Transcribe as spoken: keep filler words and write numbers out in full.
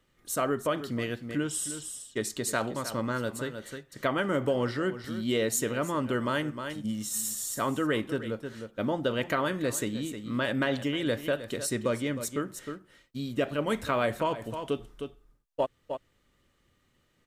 Cyberpunk qui mérite plus, plus que ce que ça vaut en ce moment, là, tu sais. C'est quand même un bon jeu, puis euh, c'est vraiment undermined, puis c'est underrated, là. Le monde devrait quand même l'essayer, ma malgré le fait que c'est buggé un petit peu. D'après moi, il travaille fort pour tout... tout